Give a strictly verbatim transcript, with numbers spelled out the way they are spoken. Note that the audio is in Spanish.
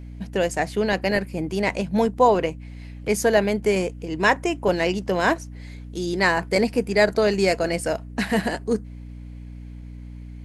Nuestro desayuno acá en Argentina es muy pobre. Es solamente el mate con alguito más y nada, tenés que tirar todo el día con eso.